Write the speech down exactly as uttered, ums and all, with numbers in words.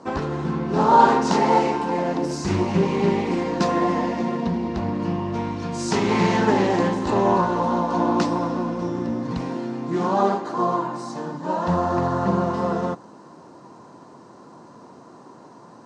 Lord, take and seal it, seal it for your course of love.